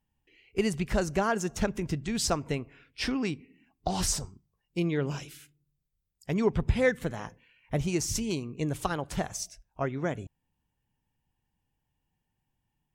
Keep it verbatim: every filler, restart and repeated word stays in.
It is because God is attempting to do something truly awesome in your life. And you were prepared for that. And he is seeing in the final test, are you ready?